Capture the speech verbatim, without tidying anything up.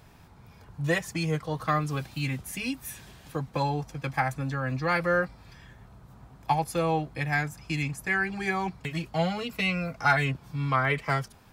This vehicle comes with heated seats for both the passenger and driver. Also, it has heating steering wheel. The only thing I might have